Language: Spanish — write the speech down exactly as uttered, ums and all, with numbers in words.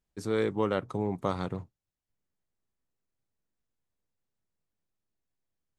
Eso de volar como un pájaro.